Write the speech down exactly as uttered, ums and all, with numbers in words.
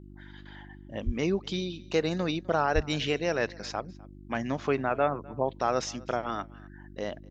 é, meio que querendo ir para a área de engenharia elétrica, sabe? Mas não foi nada voltado assim para é,